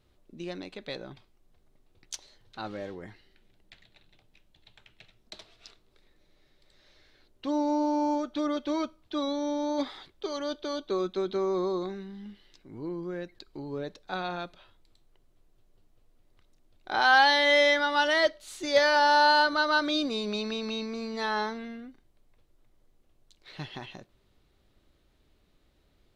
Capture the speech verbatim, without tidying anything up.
Díganme qué pedo. A ver, güey. Tú, turu, tú, tú, turu, tú, tú, tú, tú. Wet, wet up. Ay, mamá Letzia, mamá mini, mi, mi, mi, mi, nan.